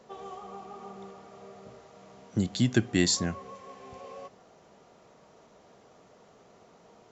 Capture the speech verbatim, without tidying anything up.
никита песня